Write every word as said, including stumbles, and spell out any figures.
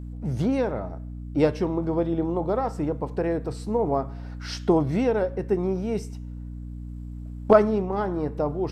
Вера, и о чем мы говорили много раз, и я повторяю это снова, что вера — это не есть понимание того,